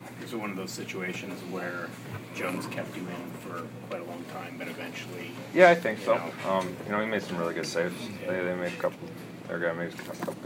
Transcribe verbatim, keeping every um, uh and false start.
Was it one of those situations where Jones kept you in for quite a long time, but eventually? Yeah, I think so. Know, um, you know, he made some really good saves. Yeah. They they made a couple. Their guy made a couple.